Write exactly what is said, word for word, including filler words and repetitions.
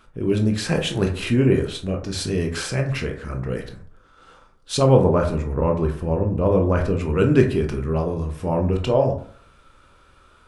It was an exceptionally curious, not to say eccentric, handwriting. Some of the letters were oddly formed, other letters were indicated rather than formed at all.